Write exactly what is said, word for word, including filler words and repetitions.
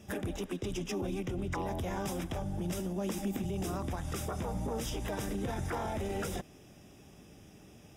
Pity pity juju where you do me till I can't on top. Me no know why you be feeling awkward. Shikari la kare.